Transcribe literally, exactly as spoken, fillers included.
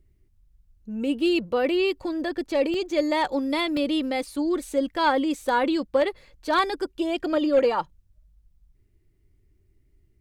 मिगी बड़ी खुंधक चढ़ी जेल्लै उ'न्नै मेरी मैसूर सिल्का आह्‌ली साड़ी उप्पर चानक केक मली ओड़ेआ।